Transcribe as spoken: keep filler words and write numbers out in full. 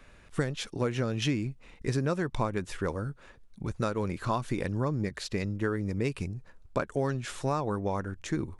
French L'Argengie is another potted thriller with not only coffee and rum mixed in during the making, but orange flower water too.